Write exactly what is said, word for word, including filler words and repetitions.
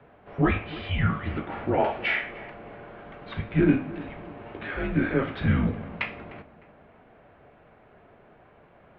right here in the crotch. So to get it, you kind of have to